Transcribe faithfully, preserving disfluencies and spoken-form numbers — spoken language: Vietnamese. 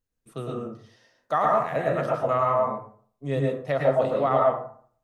phương. Có thể là nó không ngon, nhưng theo khẩu vị của ông